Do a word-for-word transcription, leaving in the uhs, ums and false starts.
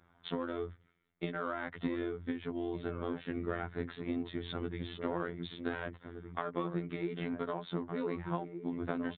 sort of interactive visuals and motion graphics into some of these stories that are both engaging but also really help with understanding